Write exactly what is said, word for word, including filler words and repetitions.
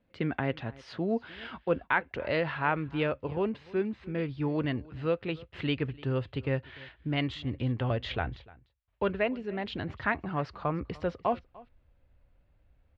dem Alter zu und aktuell haben wir rund fünf Millionen wirklich pflegebedürftige Menschen in Deutschland. Und wenn diese Menschen ins Krankenhaus kommen, ist das oft